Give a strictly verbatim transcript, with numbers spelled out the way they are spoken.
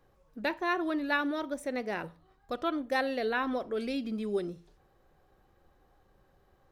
Dakar woni laamorgo Sénégal ko ton galle laamorɗo leydi ndi woni